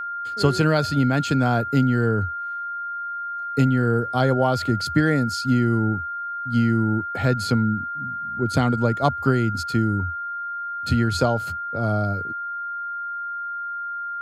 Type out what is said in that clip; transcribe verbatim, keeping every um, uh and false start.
So mm-hmm. it's interesting you mentioned that in your in your ayahuasca experience, you you had some what sounded like upgrades to to yourself. Uh,